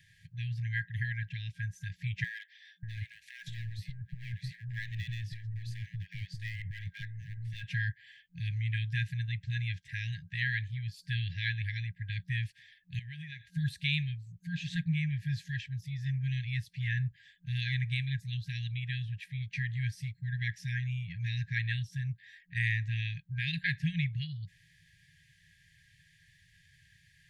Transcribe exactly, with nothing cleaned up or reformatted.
That was an American Heritage offense that featured uh, you know, five-star receiver, receiver Brandon Inniss, who was out of Ohio State, running back Mark Fletcher. Um, you know, definitely plenty of talent there, and he was still highly, highly productive. Uh, really, like first game of first or second game of his freshman season, went on E S P N uh, in a game against Los Alamitos, which featured U S C quarterback signee Malachi Nelson and uh, Malachi Tony both.